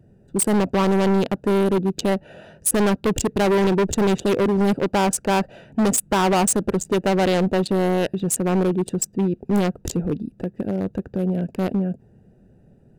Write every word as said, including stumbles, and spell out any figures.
způsobem neplánovaný a ty rodiče se na to připravují nebo přemýšlejí o různých otázkách, nestává se prostě ta varianta, že, že se vám rodičovství nějak přihodí. Tak, tak to je nějaké, nějaké